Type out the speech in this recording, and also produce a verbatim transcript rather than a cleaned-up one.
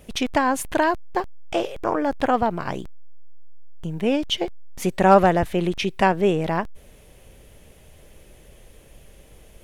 felicità astratta e non la trova mai. Invece si trova la felicità vera